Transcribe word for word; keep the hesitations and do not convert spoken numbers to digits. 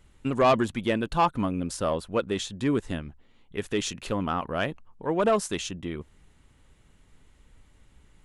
And the robbers began to talk among themselves what they should do with him, if they should kill him outright, or what else they should do.